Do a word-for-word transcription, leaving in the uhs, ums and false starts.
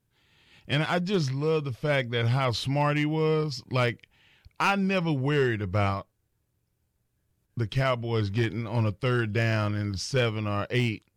And I just love the fact that how smart he was. Like, I never worried about the Cowboys getting on a third down and seven or eight